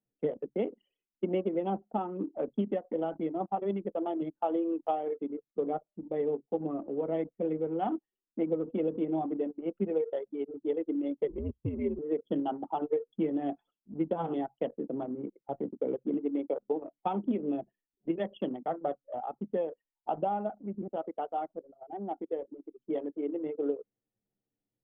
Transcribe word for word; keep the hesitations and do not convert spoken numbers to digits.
යටතේ ඉතින් මේකේ වෙනස්කම් කීපයක් වෙලා තියෙනවා. පළවෙනි එක තමයි මේ කලින් priority list ගොඩක් තිබ්බා ඒ ඔක්කොම override කරලා ඉවරලා මේගොල්ලෝ කියලා තියෙනවා අපි දැන් මේ පිළිවෙලටයි කියන්නේ කියලා. ඉතින් මේක ministerial direction number one hundred කියන විධානයක් ඇත්තේ තමයි මේ කටයුතු කරලා තියෙන්නේ. ඉතින් මේක බොහොම සංකීර්ණ direction එකක්. but අපිට අදාළ විදිහට අපි කතා කරනවා නම් අපිට මේක කියන්න තියෙන්නේ මේගොල්ලෝ